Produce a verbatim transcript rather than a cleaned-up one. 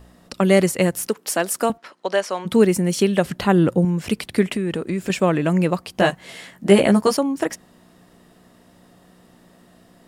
Aleris er et stort selskap, og det som Tor i sine kilder forteller om fryktkultur og uforsvarlig lange vakter, det er noe som for eksempel